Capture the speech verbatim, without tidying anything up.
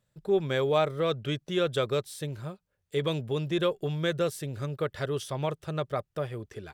ଙ୍କୁ ମେୱାରର ଦ୍ୱିତୀୟ ଜଗତ ସିଂହ ଏବଂ ବୁନ୍ଦୀର ଉମ୍ମେଦ ସିଂହଙ୍କ ଠାରୁ ସମର୍ଥନ ପ୍ରାପ୍ତ ହେଉଥିଲା ।